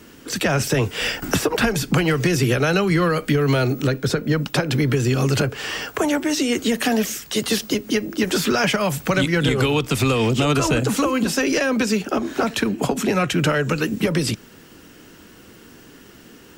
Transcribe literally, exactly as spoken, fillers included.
It's a gas thing. Sometimes when you're busy, and I know you're a, you're a man like myself, you tend to be busy all the time. When you're busy, you, you kind of you just you, you, you just lash off whatever you, you're doing. You go with the flow. You go with the flow and you say, "Yeah, I'm busy. I'm not too. Hopefully, not too tired, but you're busy."